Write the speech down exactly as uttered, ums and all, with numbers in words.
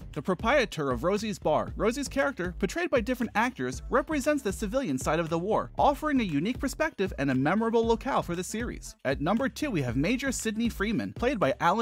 The proprietor of Rosie's Bar. Rosie's character, portrayed by different actors, represents the civilian side of the war, offering a unique perspective and a memorable locale for the series. At number two, we have Major Sidney Freeman, played by Alan